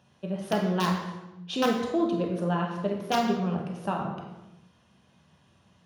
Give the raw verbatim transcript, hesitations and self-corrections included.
gave a sudden laugh. She would have told you it was a laugh, but it sounded more like a sob.